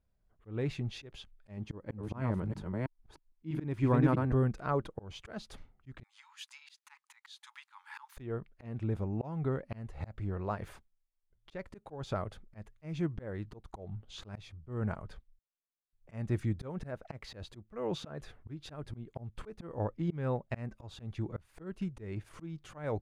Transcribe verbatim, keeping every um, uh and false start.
relationships, and your environment. Even if you are not burnt out or stressed, you can use these tactics to become healthier and live a longer and happier life. Check the course out at azureberry.com slash burnout. And if you don't have access to Pluralsight, reach out to me on Twitter or email and I'll send you a thirty day free trial